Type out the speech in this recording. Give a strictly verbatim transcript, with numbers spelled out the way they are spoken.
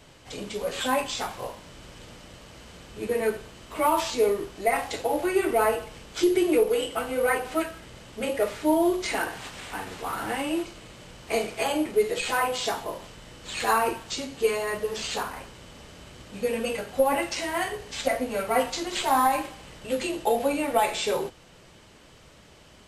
into a side shuffle. You're going to cross your left over your right, keeping your weight on your right foot. Make a full turn. Unwind and end with a side shuffle. Side together, side. You're going to make a quarter turn, stepping your right to the side, looking over your right shoulder.